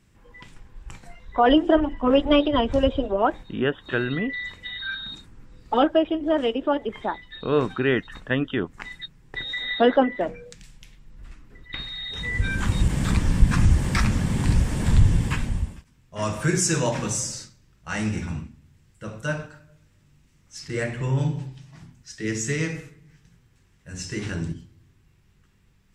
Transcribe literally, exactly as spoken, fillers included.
Calling from COVID nineteen isolation ward. Yes, tell me. All patients are ready for discharge. Oh, great. Thank you. Welcome, sir. और फिर से वापस आएंगे हम. तब तक stay at home, stay safe and stay healthy.